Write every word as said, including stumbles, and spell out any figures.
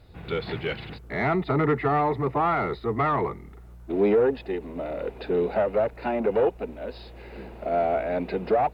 The suggestion. And Senator Charles Mathias of Maryland. We urged him uh, to have that kind of openness uh, and to drop